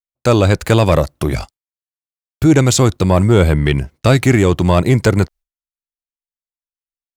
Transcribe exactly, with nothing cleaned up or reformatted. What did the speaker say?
tällä hetkellä varattuja. Pyydämme soittamaan myöhemmin tai kirjautumaan internet